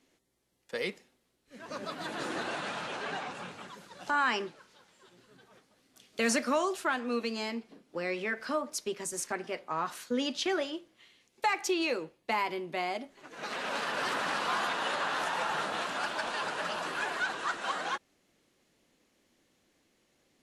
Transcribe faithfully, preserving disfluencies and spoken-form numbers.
Faith? Fine. There's a cold front moving in. Wear your coats because it's going to get awfully chilly. Back to you, bad in bed.